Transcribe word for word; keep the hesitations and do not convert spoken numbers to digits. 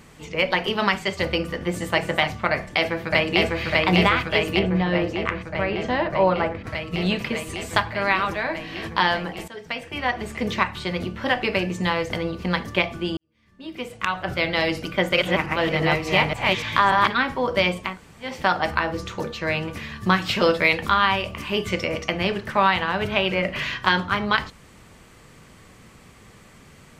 It. Like even my sister thinks that this is like the best product ever for babies, ever for babies, and that is a nose aspirator or like mucus sucker outer. Um, so it's basically that this contraption that you put up your baby's nose and then you can like get the mucus out of their nose because they haven't blown their nose yet. Uh, and I bought this and I just felt like I was torturing my children. I hated it and they would cry and I would hate it. Um, I much